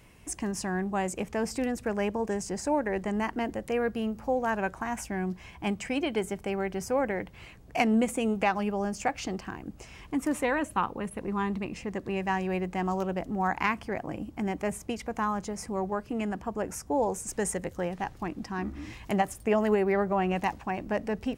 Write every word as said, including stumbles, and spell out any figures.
Concern was if those students were labeled as disordered, then that meant that they were being pulled out of a classroom and treated as if they were disordered and missing valuable instruction time. And so Sarah's thought was that we wanted to make sure that we evaluated them a little bit more accurately, and that the speech pathologists who were working in the public schools specifically at that point in time, mm-hmm. and that's the only way we were going at that point, but the pe